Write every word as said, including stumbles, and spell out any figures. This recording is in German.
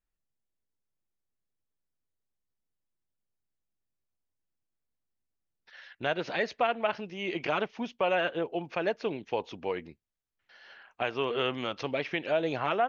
Na, das Eisbaden machen die äh, gerade Fußballer, äh, um Verletzungen vorzubeugen. Also ähm, zum Beispiel in Erling Haaland.